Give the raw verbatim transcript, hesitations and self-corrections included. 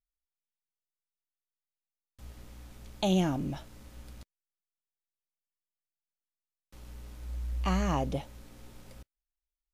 Am. Add.